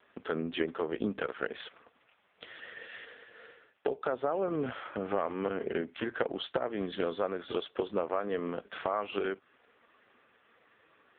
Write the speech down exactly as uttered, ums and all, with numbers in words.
ten dźwiękowy interfejs. Pokazałem Wam kilka ustawień związanych z rozpoznawaniem twarzy